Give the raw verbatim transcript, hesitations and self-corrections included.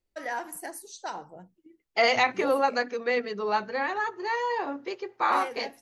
Olhava e se assustava. É aquilo lá daquele meme do ladrão, é ladrão, É, pickpocket. deve